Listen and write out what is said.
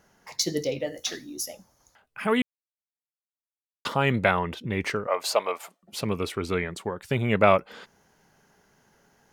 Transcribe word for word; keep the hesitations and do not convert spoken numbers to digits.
to the data that you're using. How are you time-bound nature of some of some of this resilience work? Thinking about